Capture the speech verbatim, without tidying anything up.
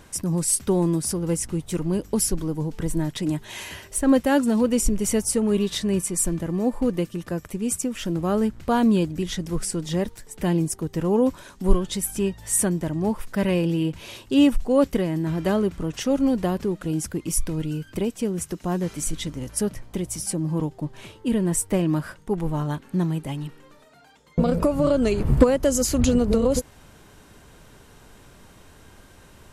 стону Соливецької тюрми особливого призначення. Саме так, з нагоди сімдесят сьомої річниці Сандармоху, декілька активістів вшанували пам'ять більше двохсот жертв сталінського терору в урочисті Сандармох в Карелії і вкотре нагадали про чорну дату української історії – третього листопада тисяча дев'ятсот тридцять сьомого року. Ірина Стельмах побувала на Майдані. Марко Вороний, поета засуджено до розстрілу.